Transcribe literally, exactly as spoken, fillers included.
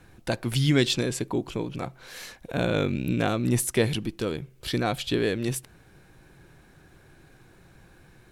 tak výjimečné se kouknout na, na městské hřbitovy při návštěvě měst.